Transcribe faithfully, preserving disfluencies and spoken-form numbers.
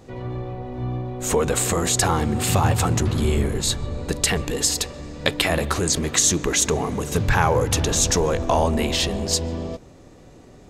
For the first time in five hundred years, the Tempest, a cataclysmic superstorm with the power to destroy all nations,